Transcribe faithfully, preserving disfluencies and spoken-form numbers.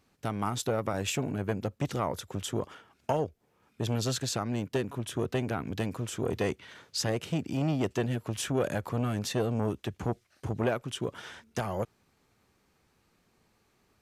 Der er meget større variation af, hvem der bidrager til kultur. Og hvis man så skal sammenligne den kultur dengang med den kultur i dag, så er jeg ikke helt enig i, at den her kultur er kun orienteret mod det pop- populærkultur. Der er også